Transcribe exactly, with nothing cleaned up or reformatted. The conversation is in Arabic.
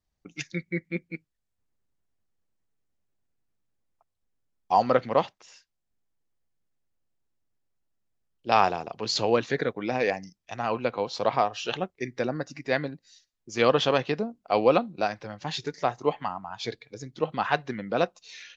عمرك ما رحت؟ لا لا لا، بص، هو الفكره كلها يعني انا هقول لك اهو الصراحه، ارشح لك انت لما تيجي تعمل زياره شبه كده، اولا لا انت ما ينفعش تطلع تروح مع مع شركه، لازم تروح مع حد من بلد